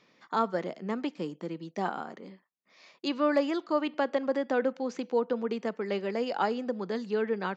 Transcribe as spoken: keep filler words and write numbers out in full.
அவர் நம்பிக்கை தெரிவித்தார். இவ்வேளையில் கோவிட் பத்தொன்பது தடுப்பூசி போட்டு முடித்த பிள்ளைகளை ஐந்து முதல் ஏழு நாட்கள்